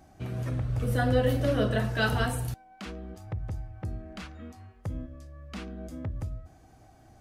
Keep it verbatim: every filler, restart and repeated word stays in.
Usando restos de otras cajas